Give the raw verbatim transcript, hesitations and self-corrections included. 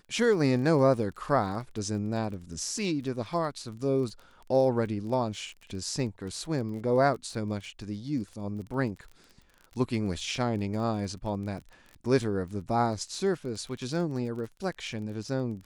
Surely in no other craft, as in that of the sea, do the hearts of those already launched to sink or swim go out so much to the youth on the brink, looking with shining eyes upon that glitter of the vast surface which is only a reflection of his own